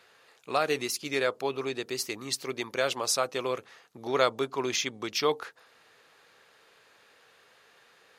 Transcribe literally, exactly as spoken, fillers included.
La redeschiderea podului de peste Nistru din preajma satelor Gura Bâcului și Băcioc,